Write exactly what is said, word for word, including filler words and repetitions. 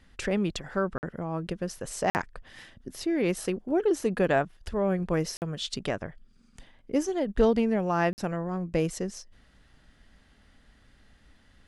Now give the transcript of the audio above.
Train me to Herbert, or I'll give us the sack. But seriously, what is the good of throwing boys so much together? Isn't it building their lives on a wrong basis?